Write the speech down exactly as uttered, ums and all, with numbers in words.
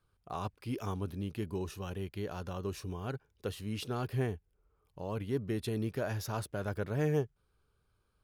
آپ کی آمدنی کے گوشوارے کے اعداد و شمار تشویشناک ہیں اور یہ بے چینی کا احساس پیدا کر رہے ہیں۔